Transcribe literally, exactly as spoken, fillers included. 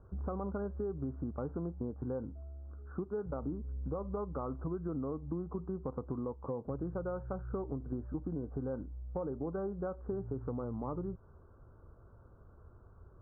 সালমান খানের চেয়ে বেশি পারিশ্রমিক নিয়েছিলেন। সূত্রের দাবি, ডগ ডগ গার্ল ছবির জন্য দুই কোটি পঁচাত্তর লক্ষ পঁয়ত্রিশ হাজার সাতশো উনত্রিশ রুপি নিয়েছিলেন। ফলে বোঝাই যাচ্ছে সে সময় মাধুরী